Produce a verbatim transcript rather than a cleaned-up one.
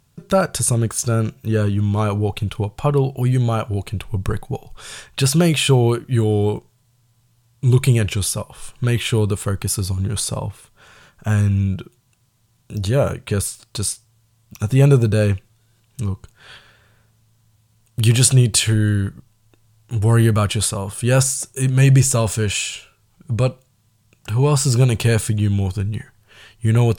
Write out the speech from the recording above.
That to some extent, yeah, you might walk into a puddle or you might walk into a brick wall. Just make sure you're looking at yourself. Make sure the focus is on yourself. And yeah, I guess just at the end of the day, look, you just need to worry about yourself. Yes, it may be selfish, but who else is going to care for you more than you? You know what